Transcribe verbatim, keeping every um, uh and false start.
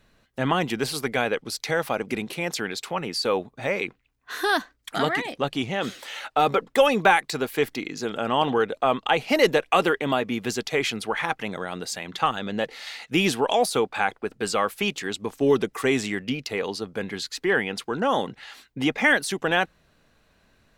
And mind you, this is the guy that was terrified of getting cancer in his twenties. So, hey, huh. lucky, right. lucky him. Uh, but going back to the fifties and, and onward, um, I hinted that other M I B visitations were happening around the same time and that these were also packed with bizarre features before the crazier details of Bender's experience were known. The apparent supernatural